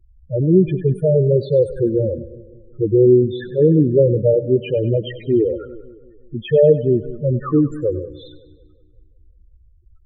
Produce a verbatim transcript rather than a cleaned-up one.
I mean to confine myself to one, for there is only one about which I much fear, the charge of untruthfulness.